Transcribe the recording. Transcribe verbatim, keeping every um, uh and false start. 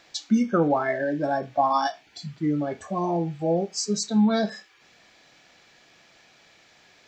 speaker wire that I bought to do my twelve volt system with.